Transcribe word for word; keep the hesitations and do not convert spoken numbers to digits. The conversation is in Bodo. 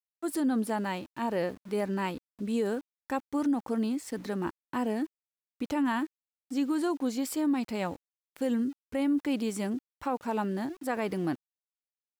जोनोम जानाय आरो देरनाय, बियो कापुर नखरनि सोद्रोमा आरो बिथाङा जिगुजौ गुजिसे मायथाइयाव फिल्म प्रेम कैदिजों फाव खालामनो जागायदोंमोन।